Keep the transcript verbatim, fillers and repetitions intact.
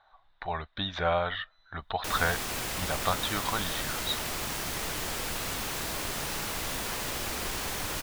pour le paysage, le portrait ou la peinture religieuse.